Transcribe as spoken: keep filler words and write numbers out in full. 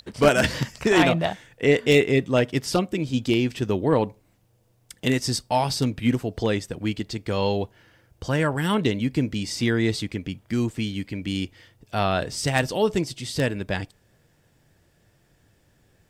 but uh, you know, it, it, it like it's something he gave to the world, and it's this awesome, beautiful place that we get to go play around in. You can be serious, you can be goofy, you can be uh, sad. It's all the things that you said in the back.